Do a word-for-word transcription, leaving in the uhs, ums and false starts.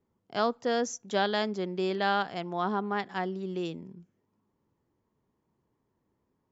Altez, Jalan Jendela and Mohamed Ali Lane